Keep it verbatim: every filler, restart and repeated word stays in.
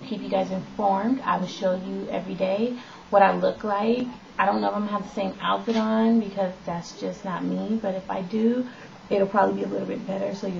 keep you guys informed. I will show you every day what I look like. I don't know if I'm going to have the same outfit on because that's just not me, but if I do, it'll probably be a little bit better, so you